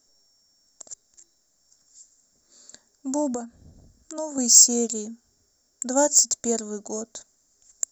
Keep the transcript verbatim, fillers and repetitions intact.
буба новые серии двадцать первый год